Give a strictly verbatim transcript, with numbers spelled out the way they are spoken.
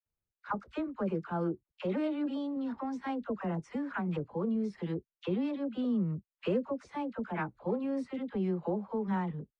各店舗で買う、エルエル ビーン日本サイトから通販で購入する、エルエル ビーン米国サイトから購入するという方法がある。